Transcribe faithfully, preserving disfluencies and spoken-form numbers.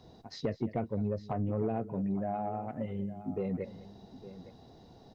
asiática, comida española, comida eh, de, de, de, de